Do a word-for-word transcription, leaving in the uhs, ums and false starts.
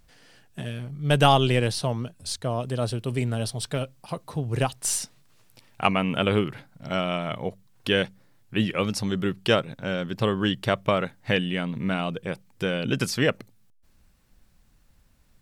eh, medaljer som ska delas ut och vinnare som ska ha korats. Ja, men eller hur. Uh, och uh, vi gör väl som vi brukar. Uh, vi tar och recappar helgen med ett uh, litet svep.